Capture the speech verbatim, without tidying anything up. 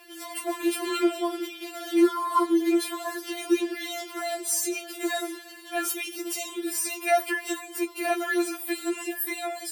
As we continue to sing after him together as a family of families.